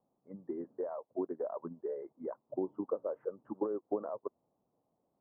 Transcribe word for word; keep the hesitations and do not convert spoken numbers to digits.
inda ya tsaya ko daga abin da ya iya, ko su kasashen turai ko na Afirka